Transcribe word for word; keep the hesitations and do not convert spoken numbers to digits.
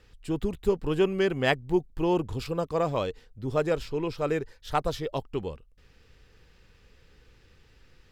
চতুর্থ প্রজন্মের ম্যাকবুক প্রোর ঘোষণা করা হয় দুহাজার ষোল সালের সাতাশে অক্টোবর